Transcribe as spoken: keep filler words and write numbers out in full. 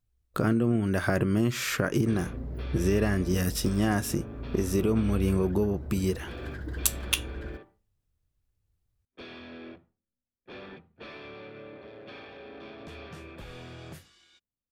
kandi omunda harimu enshushwa ina z'erangi ya kinyaatsi eziri omu muringo gw'obupiira.